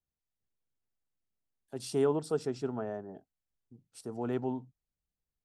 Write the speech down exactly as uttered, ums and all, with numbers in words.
Ha, şey olursa şaşırma yani. İşte voleybol